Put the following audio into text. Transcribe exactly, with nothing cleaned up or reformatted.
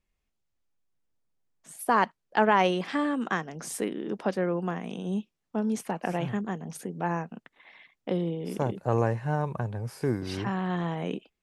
สัตว์อะไรห้ามอ่านหนังสือ พอจะรู้ไหม ว่ามีสัตว์อะไรห้ามอ่านหนังสือบ้าง เออ สัตว์อะไรห้ามอ่านหนังสือ ใช่